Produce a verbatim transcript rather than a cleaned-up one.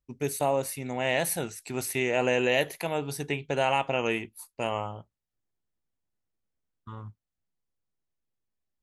o pessoal assim, não é essas que você, ela é elétrica, mas você tem que pedalar para ela ir para. Ah,